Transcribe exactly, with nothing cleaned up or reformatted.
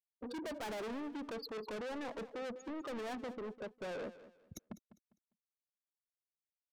El equipo paralímpico surcoreano obtuvo cinco medallas en estos Juegos.